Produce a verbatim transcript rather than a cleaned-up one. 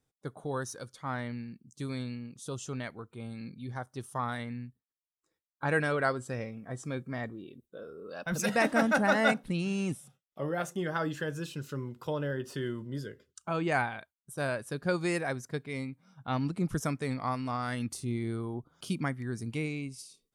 the course of time doing social networking, you have to find, I don't know what I was saying. I smoke mad weed. So uh, put me back on track, please. Oh, we're asking you how you transitioned from culinary to music. Oh, yeah. So, so COVID, I was cooking. I'm um, looking for something online to keep my viewers engaged,